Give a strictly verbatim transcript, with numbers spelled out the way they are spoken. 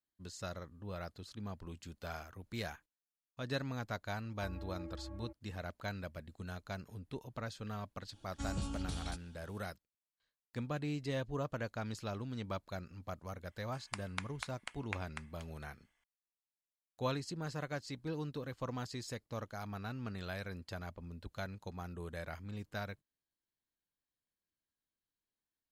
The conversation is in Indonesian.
sebesar dua ratus lima puluh juta rupiah. Fajar mengatakan bantuan tersebut diharapkan dapat digunakan untuk operasional percepatan penanganan darurat. Gempa di Jayapura pada Kamis lalu menyebabkan empat warga tewas dan merusak puluhan bangunan. Koalisi Masyarakat Sipil untuk Reformasi Sektor Keamanan menilai rencana pembentukan Komando Daerah Militer